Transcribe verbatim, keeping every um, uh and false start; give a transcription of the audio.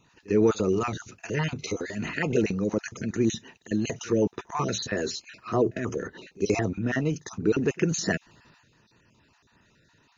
There was a lot of laughter and haggling over the country's electoral process. However, they have managed to build a consensus